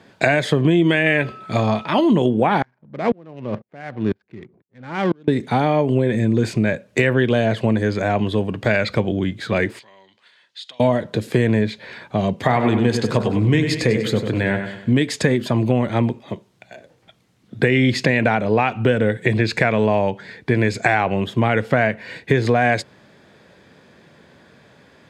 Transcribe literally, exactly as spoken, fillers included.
As for me, man, uh, I don't know why, but I went on a Fabulous kick. And I really, I went and listened to every last one of his albums over the past couple weeks, like from start to finish. Uh, probably missed a couple mixtapes up in there. Mixtapes, I'm going, I'm, I'm, they stand out a lot better in his catalog than his albums. Matter of fact, his last